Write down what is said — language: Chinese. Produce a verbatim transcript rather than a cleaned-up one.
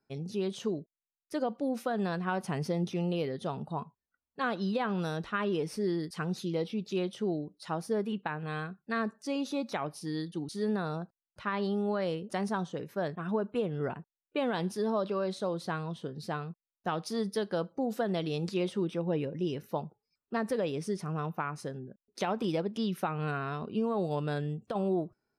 连接处这个部分呢，它会产生皲裂的状况。那一样呢，它也是长期的去接触潮湿的地板啊，那这一些角质组织呢，它因为沾上水分，它会变软，变软之后就会受伤损伤，导致这个部分的连接处就会有裂缝。那这个也是常常发生的。脚底的地方啊，因为我们动物